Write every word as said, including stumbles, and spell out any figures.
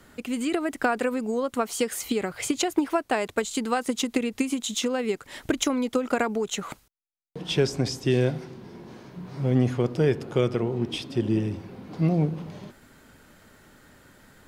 Ликвидировать кадровый голод во всех сферах. Сейчас не хватает почти двадцать четыре тысячи человек, причем не только рабочих. В частности, не хватает кадров учителей. Ну,